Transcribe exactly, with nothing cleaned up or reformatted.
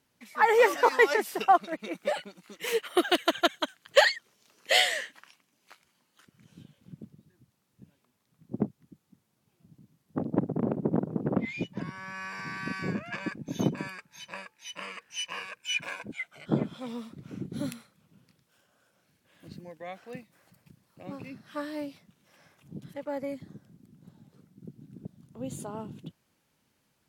I didn't know your celery. Want some more broccoli? Donkey? Oh, hi. Hi, buddy. Are we soft?